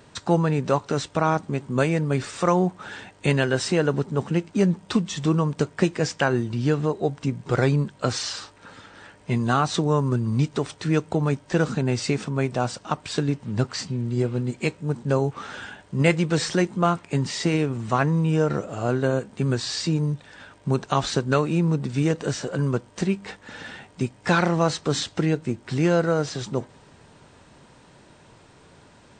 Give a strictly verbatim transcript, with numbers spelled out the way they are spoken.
kom en die dokters praat met my en my vrou en hulle sê hulle moet nog net een toets doen om te kyk as daar lewe op die brein is. En na so 'n minuut of twee kom hy terug en hy sê vir my, daar's absoluut niks lewe nie. Ek moet nou net die besluit maak en sê wanneer hulle die masjien moet afsit. Nou, u moet weet, is in matriek, die kar was bespreek, die klere is, is nog